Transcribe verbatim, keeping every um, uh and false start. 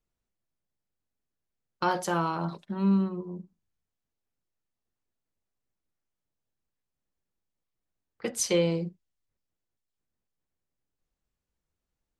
맞아. 음, 그치.